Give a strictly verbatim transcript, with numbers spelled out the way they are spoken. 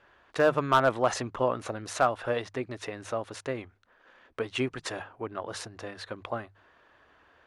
To have a man of less importance than himself hurt his dignity and self-esteem, but Jupiter would not listen to his complaint.